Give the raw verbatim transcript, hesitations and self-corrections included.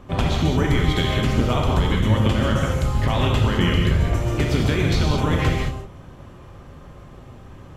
High school radio stations that operate in North America. College Radio Day. It's a day of celebration.